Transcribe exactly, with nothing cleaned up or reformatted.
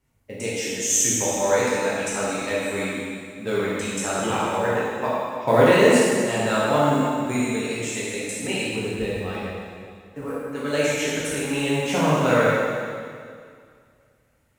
Addiction is super horrid, and let me tell you every little in detail of how Yeah. horrid it ho horrid it is. And, uh, one really, really interesting thing to me would have been, like, the re the relationship between me and Chandler.